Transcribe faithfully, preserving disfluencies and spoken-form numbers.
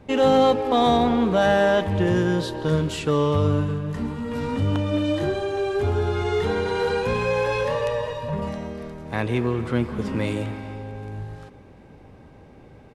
Upon that distant shore, and he will drink with me